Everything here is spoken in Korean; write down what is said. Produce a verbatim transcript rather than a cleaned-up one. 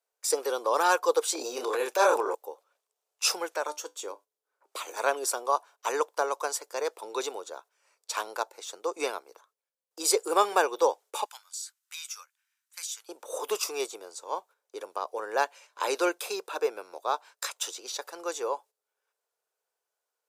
학생들은 너나 할 것 없이 이 노래를 따라 불렀고 춤을 따라 췄죠. 발랄한 의상과 알록달록한 색깔의 벙거지 모자, 장갑 패션도 유행합니다. 이제 음악 말고도 퍼포먼스, 비주얼, 패션이 모두 중요해지면서 이른바 오늘날 아이돌 K-팝의 면모가 갖춰지기 시작한 거죠.